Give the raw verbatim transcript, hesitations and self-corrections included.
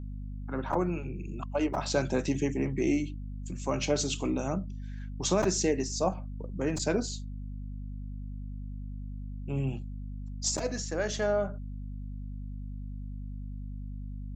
احنا بنحاول نقيم احسن ثلاثين فريق في الام بي اي في الفرانشايزز كلها. وصلنا للسادس صح؟ باين السادس؟ امم السادس يا باشا